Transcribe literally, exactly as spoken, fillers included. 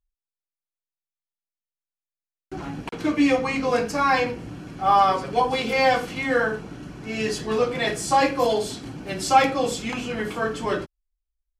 It could be a wiggle in time. Um, what we have here is we're looking at cycles, and cycles usually refer to a